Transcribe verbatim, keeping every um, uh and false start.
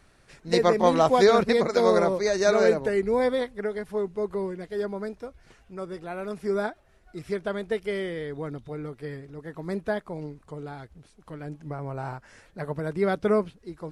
Ni por población ni por demografía ya lo éramos. En el noventa y nueve creo que fue un poco en aquellos momentos, nos declararon ciudad y ciertamente que, bueno, pues lo que lo que comentas con, con la con la vamos la, la cooperativa Trops y con